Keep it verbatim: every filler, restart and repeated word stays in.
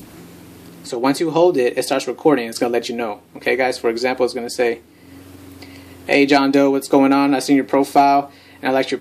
So once you hold it, it starts recording. It's going to let you know. Okay, guys? For example, it's going to say, hey, John Doe, what's going on? I seen your profile, and I liked your